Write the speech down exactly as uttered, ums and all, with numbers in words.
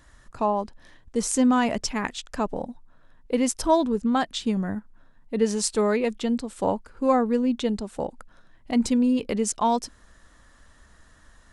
called The Semi-Attached Couple. It is told with much humor. It is a story of gentlefolk who are really gentlefolk, and to me it is all